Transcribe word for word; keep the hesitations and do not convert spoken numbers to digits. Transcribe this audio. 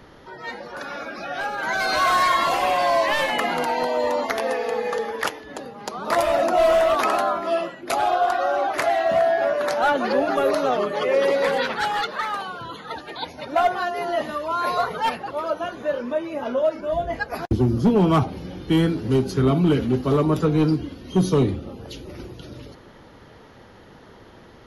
Zoom zoom ma tin me chelam le mi palama tagin kusoi